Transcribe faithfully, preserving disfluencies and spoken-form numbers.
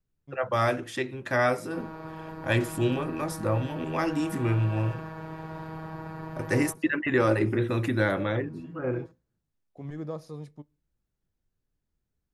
Trabalho, chega em casa, aí fuma, nossa, dá um, um alívio mesmo. uma- Até respira melhor, a impressão que dá, mas não era. Comigo dá uma sensação, tipo,